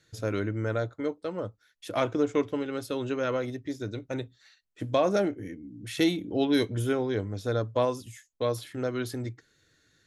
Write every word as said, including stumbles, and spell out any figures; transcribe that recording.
vesaire öyle bir merakım yoktu ama işte arkadaş ortamıyla mesela olunca beraber gidip izledim. Hani bazen şey oluyor, güzel oluyor. Mesela bazı bazı filmler böyle senin